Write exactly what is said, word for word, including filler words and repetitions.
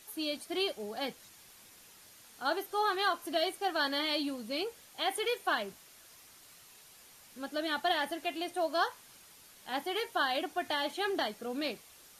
C H three O H. अब इसको हमें ऑक्सीडाइज करवाना है यूजिंग एसिडिफाइड, मतलब यहाँ पर एसिड कैटलिस्ट होगा एसिडिफाइड पोटेशियम डाइक्रोमेट।